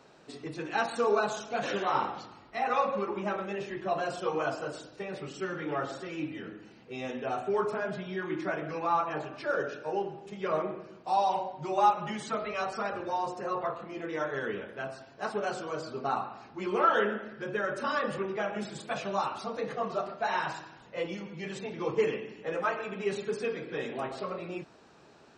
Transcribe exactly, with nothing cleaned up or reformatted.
It's an S O S Special Ops. At Oakwood, we have a ministry called S O S. That stands for Serving Our Savior. And uh, four times a year, we try to go out as a church, old to young, all go out and do something outside the walls to help our community, our area. That's that's what S O S is about. We learn that there are times when you got to do some special ops. Something comes up fast, and you, you just need to go hit it. And it might need to be a specific thing, like somebody needs